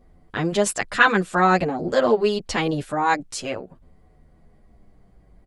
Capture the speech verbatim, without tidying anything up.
I'm just a common frog and a little wee tiny frog too.